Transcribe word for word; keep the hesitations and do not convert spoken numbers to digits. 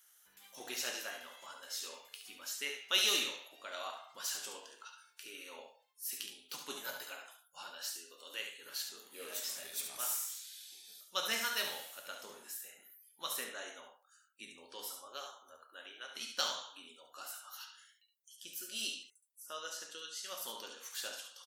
後継者時代のお話を聞きまして、まあ、いよいよここからは、まあ、社長というか経営を責任トップになってからのお話ということでよろしくお願いしたいと思います。まあ、前半でもあった通りですね、まあ、先代の義理のお父様がお亡くなりになって、一旦は義理のお母様が引き継ぎ、澤田社長自身はその当時は副社長と